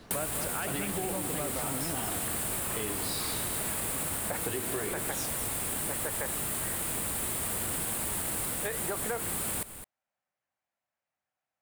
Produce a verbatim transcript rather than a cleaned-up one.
But I the think important thing about that is that it breathes. eh, yo creo